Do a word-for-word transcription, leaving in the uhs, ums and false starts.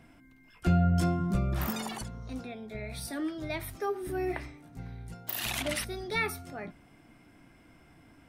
And then there's some leftover Best in Gaspard.